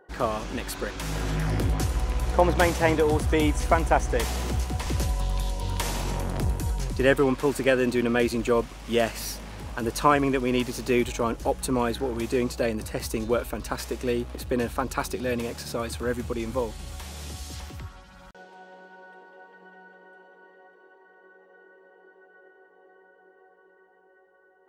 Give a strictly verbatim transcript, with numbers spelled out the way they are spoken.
car next spring. Comms maintained at all speeds, fantastic. Did everyone pull together and do an amazing job? Yes. And the timing that we needed to do to try and optimise what we were doing today in the testing worked fantastically. It's been a fantastic learning exercise for everybody involved.